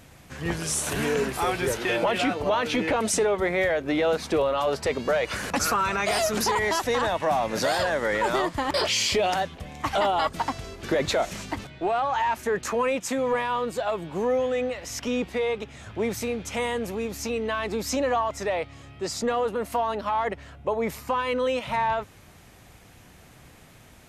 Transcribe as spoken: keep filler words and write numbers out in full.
You just, you I'm just kidding. Why don't you, why don't you come sit over here at the yellow stool and I'll just take a break? That's fine. I got some serious female problems, whatever, you know? Shut up, Greg Chark. Well, after twenty-two rounds of grueling ski pig, we've seen tens, we've seen nines, we've seen it all today. The snow has been falling hard, but we finally have